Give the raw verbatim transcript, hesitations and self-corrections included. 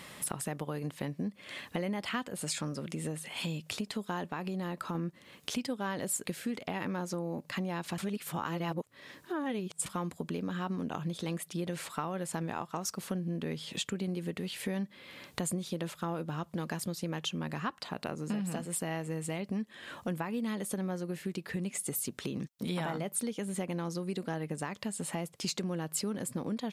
Das auch sehr beruhigend finden. Weil in der Tat ist es schon so, dieses, hey, klitoral, vaginal kommen. Klitoral ist gefühlt eher immer so, kann ja fast wirklich vor allem, wo die Frauen Probleme haben und auch nicht längst jede Frau, das haben wir auch rausgefunden durch Studien, die wir durchführen, dass nicht jede Frau überhaupt einen Orgasmus jemals schon mal gehabt hat. Also selbst mhm. das ist sehr, sehr selten. Und vaginal ist dann immer so gefühlt die Königsdisziplin. Ja. Aber letztlich ist es ja genau so, wie du gerade gesagt hast. Das heißt, die Stimulation ist eine Unterschied.